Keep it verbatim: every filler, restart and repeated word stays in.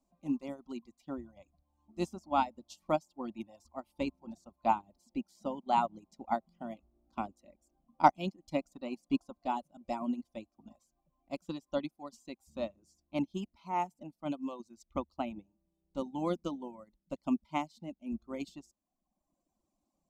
invariably deteriorate. This is why the trustworthiness or faithfulness of God speaks so loudly to our current context. Our anchor text today speaks of God's abounding faithfulness. Exodus thirty-four six says, "And he passed in front of Moses, proclaiming, 'The Lord, the Lord, the compassionate and gracious